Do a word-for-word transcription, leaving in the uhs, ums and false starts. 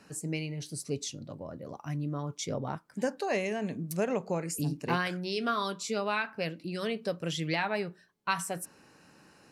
da se meni nešto slično dogodilo, a njima oči ovakve. Da, to je jedan vrlo koristan I, trik. A njima oči ovakve i oni to proživljavaju, a sad